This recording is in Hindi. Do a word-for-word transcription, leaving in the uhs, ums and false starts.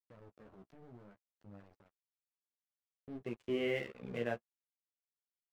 क्या होता होता होगा तुम्हारे साथ? देखिए मेरा